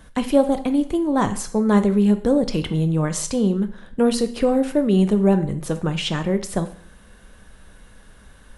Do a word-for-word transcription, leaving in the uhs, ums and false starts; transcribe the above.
I feel that anything less will neither rehabilitate me in your esteem, nor secure for me the remnants of my shattered self.